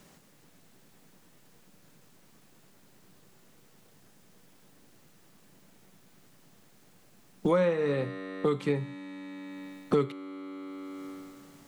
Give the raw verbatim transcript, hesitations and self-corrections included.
Ouais, ok, ok.